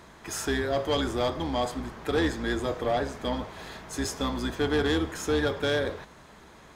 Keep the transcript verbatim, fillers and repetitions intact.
que ser atualizado no máximo de três meses atrás. Então, se estamos em fevereiro, que seja até